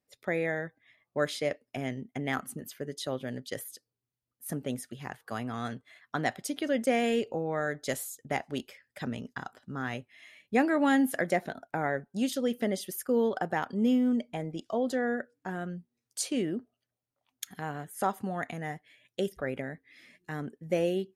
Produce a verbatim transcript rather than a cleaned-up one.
prayer, worship, and announcements for the children of just some things we have going on on that particular day or just that week coming up. My younger ones are definitely are usually finished with school about noon, and the older um, two, uh, sophomore and a eighth grader, um, they